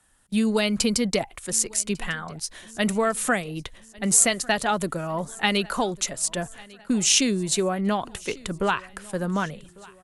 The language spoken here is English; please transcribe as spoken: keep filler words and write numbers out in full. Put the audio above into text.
You went into debt for sixty pounds and were afraid and sent that other girl, Annie Colchester, whose shoes you are not fit to black, for the money.